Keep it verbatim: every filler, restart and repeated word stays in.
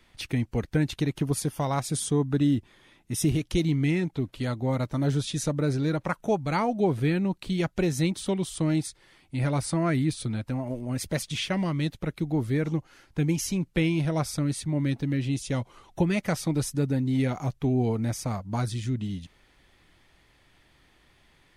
que é importante, queria que você falasse sobre esse requerimento que agora está na Justiça brasileira para cobrar o governo que apresente soluções em relação a isso, né? Tem uma, uma espécie de chamamento para que o governo também se empenhe em relação a esse momento emergencial. Como é que a Ação da Cidadania atuou nessa base jurídica?